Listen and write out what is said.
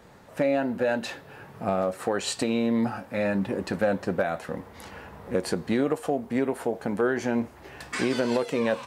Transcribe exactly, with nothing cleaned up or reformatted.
fan vent uh, for steam and to vent the bathroom. It's a beautiful, beautiful conversion. Even looking at